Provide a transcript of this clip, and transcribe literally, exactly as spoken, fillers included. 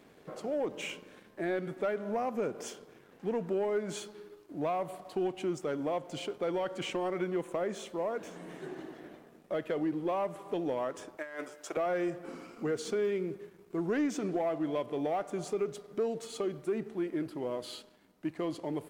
torch, and they love it. Little boys love torches. They love to sh- they like to shine it in your face, right? Okay, we love the light, and today we're seeing the reason why we love the light is that it's built so deeply into us, because on the